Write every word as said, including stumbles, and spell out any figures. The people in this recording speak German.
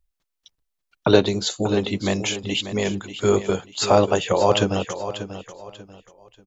Allerdings wohnen die Menschen nicht mehr im Gebirge, zahlreiche Orte im Naturpark